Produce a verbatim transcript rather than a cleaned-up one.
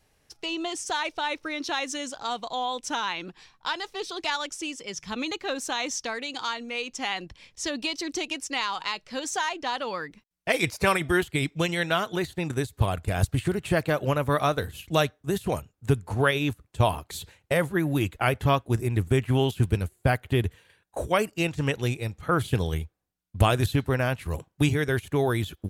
famous sci-fi franchises of all time. Unofficial Galaxies is coming to Kosai starting on May tenth. So get your tickets now at kosai dot org. Hey, it's Tony Bruschi. When you're not listening to this podcast, be sure to check out one of our others, like this one, The Grave Talks. Every week, I talk with individuals who've been affected quite intimately and personally by the supernatural. We hear their stories